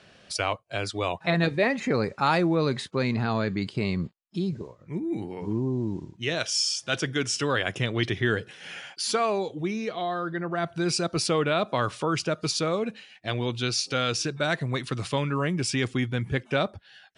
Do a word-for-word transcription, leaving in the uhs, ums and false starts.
out as well. And eventually I will explain how I became Igor. Ooh. Ooh. Yes, that's a good story. I can't wait to hear it. So we are going to wrap this episode up, our first episode, and we'll just uh, sit back and wait for the phone to ring to see if we've been picked up.